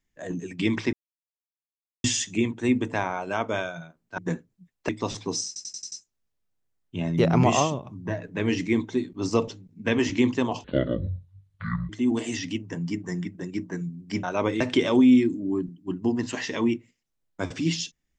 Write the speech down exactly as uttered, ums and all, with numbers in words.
الجيم بلاي مش جيم بلاي بتاع لعبه بتاع بلس بلس. يعني يا اما مش اه ده ده مش جيم بلاي بالظبط، ده مش جيم بلاي محترم، بلاي وحش جدا جدا جدا جدا جدا. لعبه ذكي قوي والموفمنتس وحشه قوي. مفيش